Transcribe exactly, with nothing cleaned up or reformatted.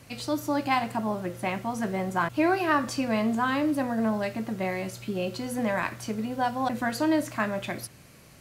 Let's look at a couple of examples of enzymes. Here we have two enzymes, and we're going to look at the various pHs and their activity level. The first one is chymotrypsin.